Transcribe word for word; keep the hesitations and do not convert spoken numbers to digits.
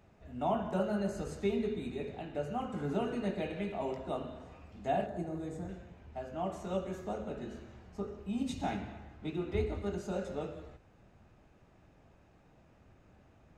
not done on a sustained period and does not result in academic outcome, that innovation has not served its purposes. So each time when you take up a research work,